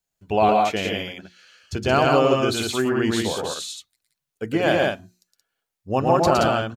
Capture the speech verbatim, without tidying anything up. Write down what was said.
blockchain to download this free resource. Again, one more time,